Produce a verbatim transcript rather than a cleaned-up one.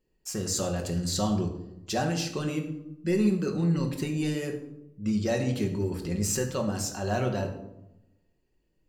سه سالت انسان رو جمعش کنیم، بریم به اون نکته دیگری که گفت، یعنی سه تا مسئله رو در